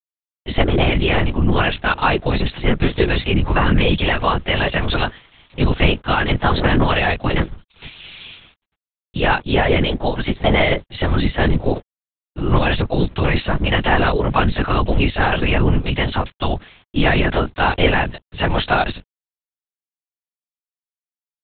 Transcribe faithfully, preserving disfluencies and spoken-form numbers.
se menee vielä niin kuin nuoresta aikuisesta. Siellä pystyy myöskin niin kuin vähän meikillä vaatteella ja semmoisella niin kuin feikkaan, että on semmoinen nuori aikuinen. Ja, ja, ja niin kuin sit menee semmoisissa niin kuin nuorisokulttuurissa, minä täällä urbaanissa kaupungissa riehun, miten sattuu. Ja, ja tota, elän semmoista